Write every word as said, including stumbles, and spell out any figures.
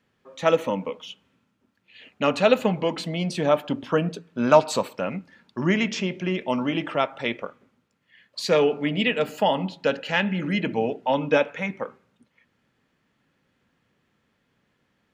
telephone books. Now, telephone books means you have to print lots of them, really cheaply on really crap paper. So we needed a font that can be readable on that paper.